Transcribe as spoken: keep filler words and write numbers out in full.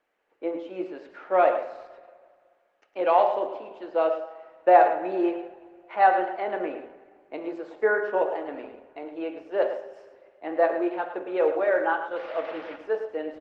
in Jesus Christ. It also teaches us that we have an enemy, and he's a spiritual enemy, and he exists, and that we have to be aware not just of his existence,